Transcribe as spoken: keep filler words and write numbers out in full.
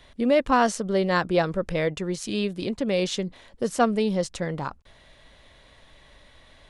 You may possibly not be unprepared to receive the intimation that something has turned up.